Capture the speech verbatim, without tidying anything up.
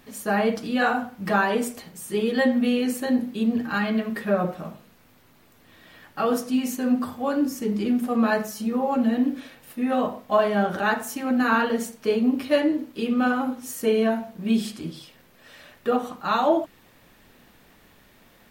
seid ihr Geist, Seelenwesen in einem Körper. Aus diesem Grund sind Informationen für euer rationales Denken immer sehr wichtig. Doch auch